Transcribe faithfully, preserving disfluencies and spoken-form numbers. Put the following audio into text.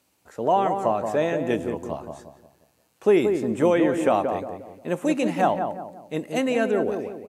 alarm clocks, and digital clocks. Please enjoy your shopping, and if we can help in any other way,